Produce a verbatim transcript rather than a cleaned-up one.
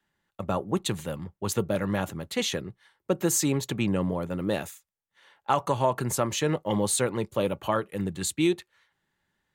about which of them was the better mathematician, but this seems to be no more than a myth. Alcohol consumption almost certainly played a part in the dispute,